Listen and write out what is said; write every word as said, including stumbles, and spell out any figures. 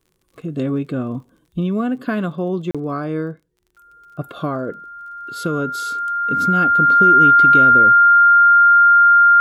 Okay, there we go. And you want to kind of hold your wire apart so it's it's not completely together.